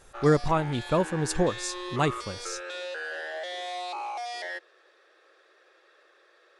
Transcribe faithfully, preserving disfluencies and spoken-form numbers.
whereupon he fell from his horse, lifeless.